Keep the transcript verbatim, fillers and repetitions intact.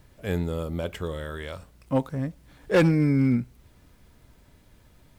in the metro area. Okay. And